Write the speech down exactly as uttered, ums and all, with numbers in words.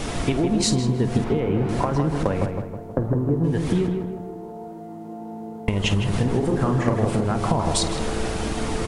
It will be seen that the A positive flight has been given the theater expansion and overcome trouble from that cause.